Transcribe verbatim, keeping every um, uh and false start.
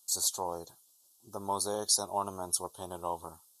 destroyed; the mosaics and ornaments were painted over.